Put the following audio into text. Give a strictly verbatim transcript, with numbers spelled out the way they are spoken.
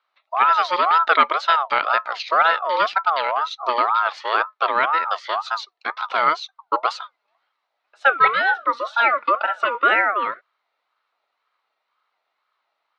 que necesariamente representa la postura y las opiniones de la Universidad Peruana de Ciencias Aplicadas, UPACI. Se pone a disposición y presenta